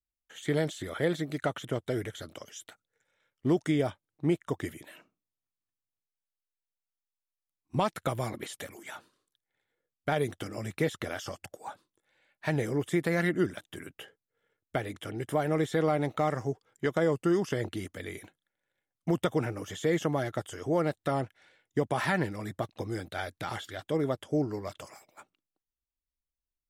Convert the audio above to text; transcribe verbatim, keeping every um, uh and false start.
Silensio Helsinki kaksituhattayhdeksäntoista. Lukija Mikko Kivinen. Matkavalmisteluja. Paddington oli keskellä sotkua. Hän ei ollut siitä järin yllättynyt. Paddington nyt vain oli sellainen karhu, joka joutui usein kiipeliin. Mutta kun hän nousi seisomaan ja katsoi huonettaan, jopa hänen oli pakko myöntää, että asiat olivat hullulla tolalla.